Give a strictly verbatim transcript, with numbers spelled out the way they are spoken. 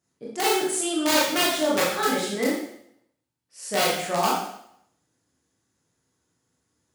"It doesn't seem like much of a punishment," said Trot.